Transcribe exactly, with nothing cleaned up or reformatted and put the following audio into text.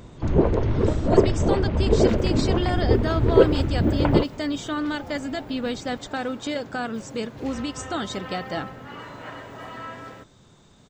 O'zbekistonda tekshir tekshirlar davom etyapti. Endilikda Nishon markazida pivo ishlab chiqaruvchi Carlsberg O'zbekiston shirkati